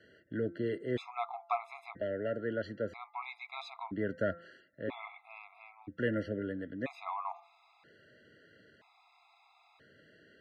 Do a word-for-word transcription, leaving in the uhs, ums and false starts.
lo que es una comparecencia para hablar de la situación política se convierta en pleno sobre la independencia o no.